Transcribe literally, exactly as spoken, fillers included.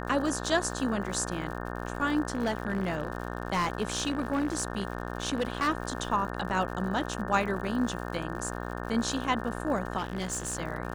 I was just, you understand, trying to let her know that if she were going to speak, she would have to talk about a much wider range of things than she had before thought necessary.